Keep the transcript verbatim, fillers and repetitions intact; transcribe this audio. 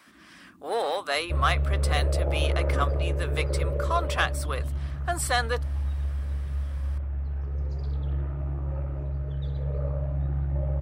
Or they might pretend to be a company the victim contracts with and send the...